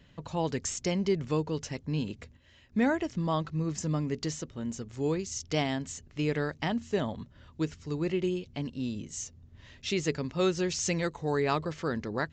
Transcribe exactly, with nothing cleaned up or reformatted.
Called extended vocal technique, Meredith Monk moves among the disciplines of voice, dance, theater, and film with fluidity and ease. She's a composer, singer, choreographer, and director